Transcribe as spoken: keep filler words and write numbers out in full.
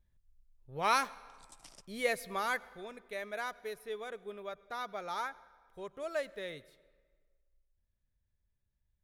वाह! ई smartphone camera पेशेवर गुणवत्ता बला फोटो लैत अछि।